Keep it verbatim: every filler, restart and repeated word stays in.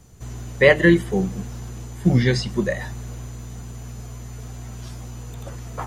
Pedra e fogo, fuja se puder.